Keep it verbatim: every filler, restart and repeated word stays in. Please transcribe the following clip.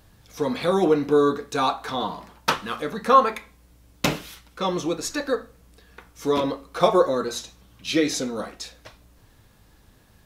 from heroinberg dot com. Now, every comic comes with a sticker from cover artist Jason Wright.